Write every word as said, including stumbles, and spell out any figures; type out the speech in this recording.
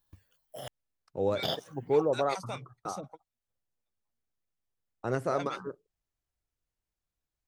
هو اللعب كله عباره عن اصلا اصلا انا سأ...